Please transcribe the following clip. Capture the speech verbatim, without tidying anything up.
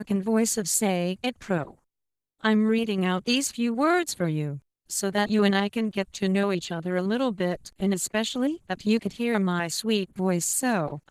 American Voice of Say It Pro. I'm reading out these few words for you, so that you and I can get to know each other a little bit, and especially that you could hear my sweet voice. So,